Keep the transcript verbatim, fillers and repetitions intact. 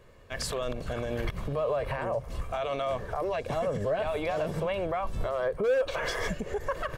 Next one, and then you... But like how? I don't know. I'm like out of breath. Yo, you gotta swing, bro. All right.